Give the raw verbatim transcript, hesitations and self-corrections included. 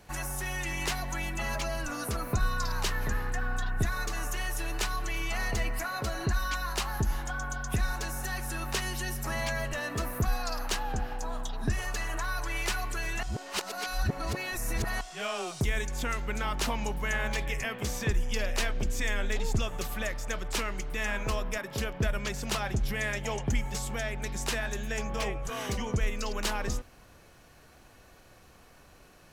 Yo, get it turned when I come around, nigga, every city, yeah, every town. Ladies love the flex, never turn me down. Know I got a drip that'll make somebody drown. Yo, peep the swag, nigga, style and lingo. You already knowin' how this